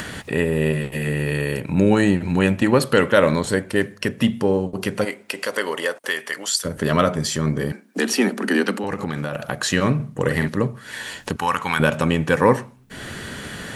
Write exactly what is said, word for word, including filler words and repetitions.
eh, muy, muy antiguas, pero claro, no sé qué, qué tipo, qué, ta- qué categoría te, te gusta, te llama la atención de, del cine, porque yo te puedo recomendar acción, por ejemplo, te puedo recomendar también terror,